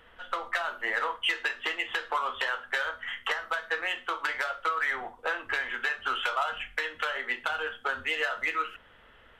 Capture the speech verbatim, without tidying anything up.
Această ocazie, rog cetățenii să folosească, chiar dacă nu este obligatoriu încă în județul Sălaș, pentru a evita răspândirea virusului.